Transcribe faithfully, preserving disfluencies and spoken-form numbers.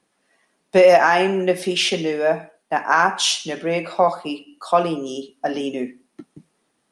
Ba é aidhm na físe nua, na ailt na bréaghocsaí coilínigh a líonadh.